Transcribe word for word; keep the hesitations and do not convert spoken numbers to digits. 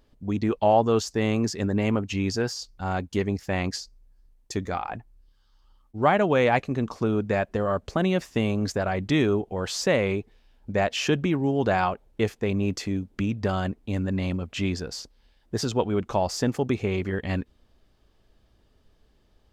We do all those things in the name of Jesus, uh, giving thanks to God. Right away, I can conclude that there are plenty of things that I do or say that should be ruled out if they need to be done in the name of Jesus. This is what we would call sinful behavior, and